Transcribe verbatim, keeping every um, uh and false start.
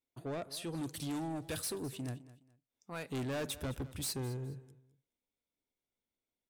roi sur nos clients perso au final. Ouais. Et là, tu peux un peu plus... Euh...